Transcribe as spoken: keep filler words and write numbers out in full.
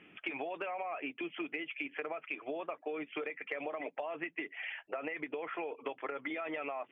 vodama i tu su dečki iz Hrvatskih voda koji su rekli da moramo paziti da ne bi došlo do probijanja na